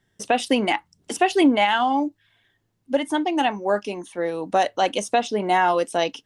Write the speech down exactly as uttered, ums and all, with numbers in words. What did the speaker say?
especially now, especially now, but it's something that I'm working through. But like, especially now, it's like,